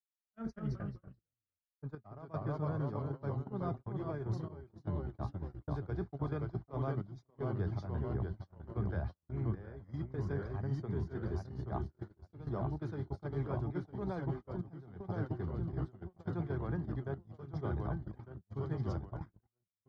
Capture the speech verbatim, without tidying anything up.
현재 나라 밖에서는 여러 코로나 변이 바이러스로 기사입니다. 현재까지 보고된 국가만 이십 개국에 달하는데요. 그런데 국내에 유입됐을 가능성이 제기됐습니다. 최근 영국에서 입국한 일가족이 코로나십구 확진 판정을 받았기 때문인데요. 최종 결과는 이르면 이번 주 안에 나옵니다. 조태인 기자입니다.